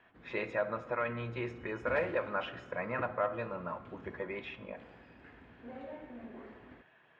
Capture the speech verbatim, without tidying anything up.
Все эти односторонние действия Израиля в нашей стране направлены на увековечение.